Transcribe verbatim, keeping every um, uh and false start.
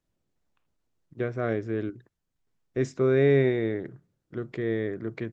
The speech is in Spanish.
Ya sabes, el, esto de lo que, lo que